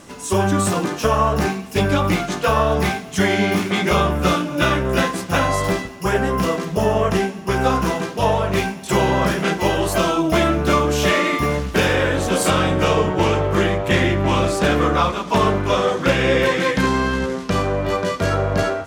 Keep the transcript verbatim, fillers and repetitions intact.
Soldier, soldier Charlie, think of each dolly, dreaming of the night that's past. When in the morning, without a warning, Toyman pulls the window shade. There's no sign the Wood Brigade was ever out upon parade.